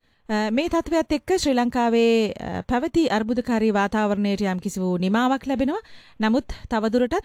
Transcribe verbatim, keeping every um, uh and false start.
මේ තත්ත්වයට එක්ක ශ්‍රී ලංකාවේ පැවති අර්බුදකාරී වාතාවරණයට යම් කිසි වූ නිමාවක් ලැබෙනවා. නමුත් තවදුරටත්